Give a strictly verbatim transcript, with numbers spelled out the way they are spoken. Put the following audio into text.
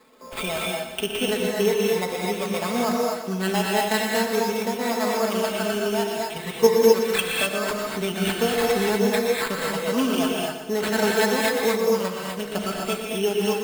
¿Qué quieres decir? La tenencia del amor, una larga carta dedicada al amor en la familia que recoge los resultados de la historia de una sobre la familia, desarrollado por una capacidad y